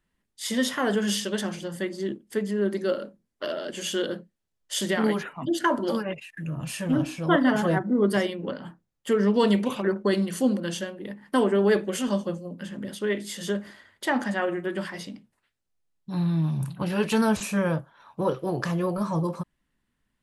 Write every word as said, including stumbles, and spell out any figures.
其实差的就是十个小时的飞机飞机的那个呃就是时间而已，路程。就差不多。对，是的，是那的，是的，我换下来有时候也还不如在英国呢。就如果你不考虑回你父母的身边，那我觉得我也不适合回父母的身边，所以其实这样看下来，我觉得就还行。嗯，我觉得真的是我，我感觉我跟好多朋友。